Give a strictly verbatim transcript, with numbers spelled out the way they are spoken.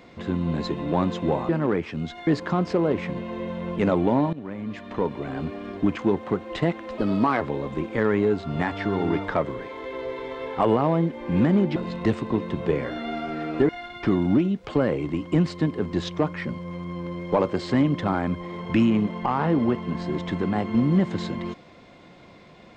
as it once was. Generations is consolation in a long-range program which will protect the marvel of the area's natural recovery, allowing many jobs difficult to bear to replay the instant of destruction, while at the same time being eyewitnesses to the magnificent